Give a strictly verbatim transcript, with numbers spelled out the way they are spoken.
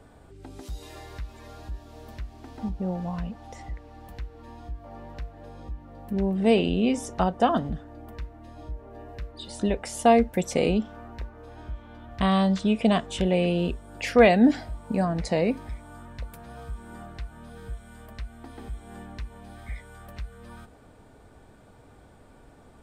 your white. Your V's are done. Just looks so pretty, and you can actually trim yarn too.